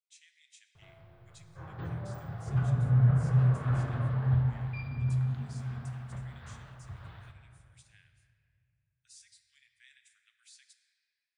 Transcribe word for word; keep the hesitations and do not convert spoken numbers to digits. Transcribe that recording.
championship game, which included picks through concessions from both sides of the game. The two early seeded teams traded shots in a competitive first half. A six-point advantage for number six